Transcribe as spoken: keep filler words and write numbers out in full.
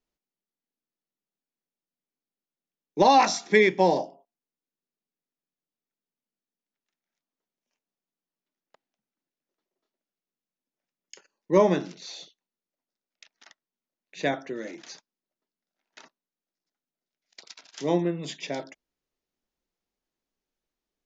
Lost people. Romans chapter eight. Romans chapter